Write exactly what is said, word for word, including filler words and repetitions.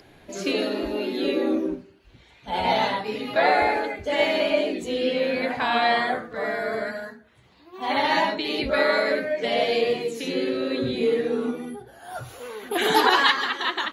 To you. Happy birthday, dear Harper. Happy birthday to you.